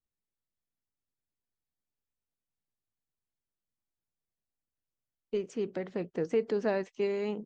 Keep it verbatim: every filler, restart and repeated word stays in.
Sí, sí, perfecto. Sí, tú sabes que